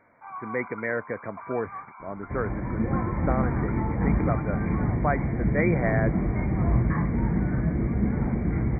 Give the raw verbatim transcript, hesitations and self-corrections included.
to make America come forth on this earth. It's, it's astonishing. You think about the fights that they had